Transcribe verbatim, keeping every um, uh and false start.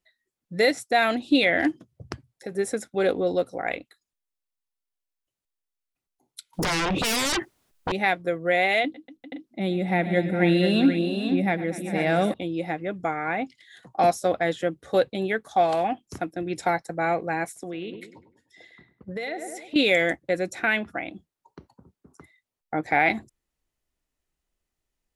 this down here, because this is what it will look like. Down here, you have the red, and you have your green, you have your sell, and you have your buy. Also, as your put and your call, something we talked about last week. This here is a time frame. Okay.